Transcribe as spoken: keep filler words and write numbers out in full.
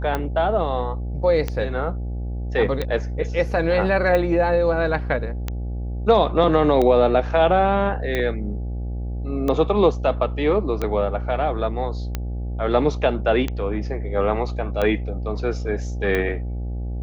cantado. Puede ser, ¿no? Sí, ah, porque es, es, esa no ah. es la realidad de Guadalajara. No, no, no, no. Guadalajara, eh, nosotros los tapatíos, los de Guadalajara, hablamos, hablamos cantadito. Dicen que hablamos cantadito. Entonces, este,